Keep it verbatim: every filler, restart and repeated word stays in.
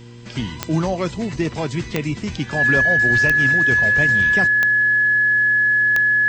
Où l'on retrouve des produits de qualité qui combleront vos animaux de compagnie.